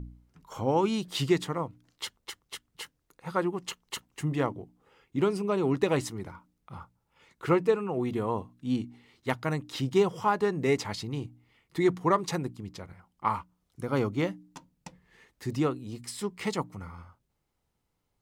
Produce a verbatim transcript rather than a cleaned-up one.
거의 기계처럼 축축축축 해가지고 축축 준비하고 이런 순간이 올 때가 있습니다. 아, 그럴 때는 오히려 이 약간은 기계화된 내 자신이 되게 보람찬 느낌 있잖아요. 아, 내가 여기에 드디어 익숙해졌구나.